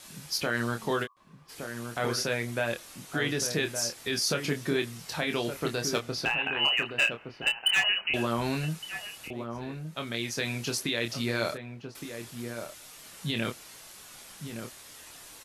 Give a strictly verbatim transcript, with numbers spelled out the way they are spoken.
Starting recording. Starting recording. I was saying that Greatest saying Hits that is such a good title for this episode. Title for this episode. Alone, alone, amazing. Just the idea. Amazing, just the idea. You know, you know.